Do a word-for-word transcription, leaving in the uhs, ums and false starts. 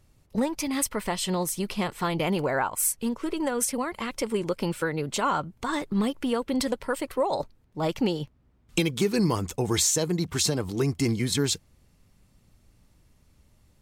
LinkedIn has professionals you can't find anywhere else, including those who aren't actively looking for a new job, but might be open to the perfect role, like me. In a given month, over seventy percent of LinkedIn users